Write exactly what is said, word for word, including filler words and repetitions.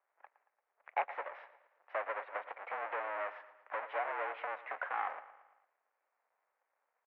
Exodus says that we're supposed to continue doing this for generations to come.